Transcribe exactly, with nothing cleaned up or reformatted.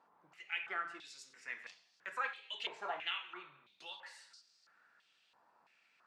I guarantee this isn't the same thing. It's like, okay, should I not read books?